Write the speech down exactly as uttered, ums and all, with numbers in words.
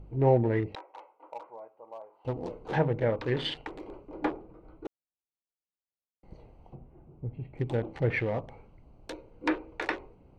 normally operate the lathe. So we'll have a go at this. We'll just keep that pressure up.